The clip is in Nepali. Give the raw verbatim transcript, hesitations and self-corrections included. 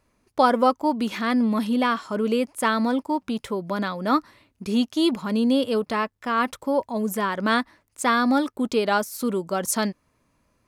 पर्वको बिहान महिलाहरूले चामलको पिठो बनाउन ढिकी भनिने एउटा काठको औजारमा चामल कुटेर सुरु गर्छन्।